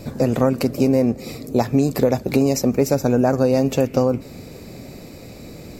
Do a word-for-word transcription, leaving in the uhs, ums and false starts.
el rol que tienen las micro, las pequeñas empresas a lo largo y ancho de todo el